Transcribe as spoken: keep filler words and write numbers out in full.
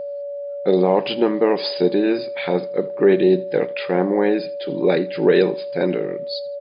A large number of cities has upgraded their tramways to light rail standards.